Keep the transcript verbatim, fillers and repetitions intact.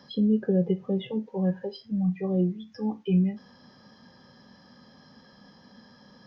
estimé que la dépression pourrait facilement durer huit ans et même